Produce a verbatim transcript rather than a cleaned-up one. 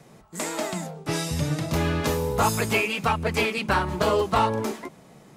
Bop-a-diddy, bop-a-diddy, bumble bop.